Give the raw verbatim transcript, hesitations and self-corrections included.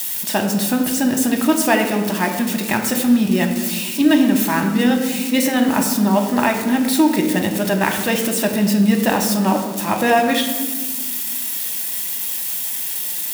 zweitausendfünfzehn ist eine kurzweilige Unterhaltung für die ganze Familie. Immerhin erfahren wir, wie es in einem Astronautenaltenheim zugeht, wenn etwa der Nachtwächter zwei pensionierte Astronauten Taube erwischt